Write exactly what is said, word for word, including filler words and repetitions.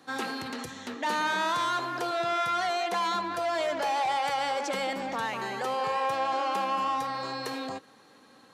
Đám cưới, đám cưới về trên thành đô.